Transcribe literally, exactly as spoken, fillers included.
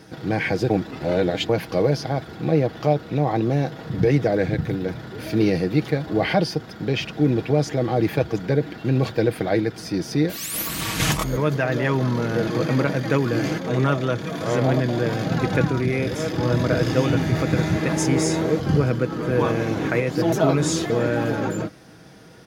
ما حازتهم العشوائية في قواسعة، المية بقات نوعا ما بعيدة على هاك الفنية هذيك، وحرصت باش تكون متواصلة مع رفاق الدرب من مختلف العائلات السياسية. نودع اليوم امرأة الدولة مناضلة في زمن الدكتاتوريات، وامرأة الدولة في فترة التأسيس وهبت حياتها في تونس و